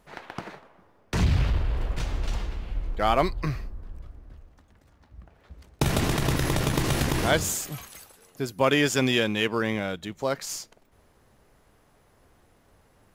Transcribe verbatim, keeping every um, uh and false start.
Got him. Nice. His buddy is in the uh, neighboring uh, duplex.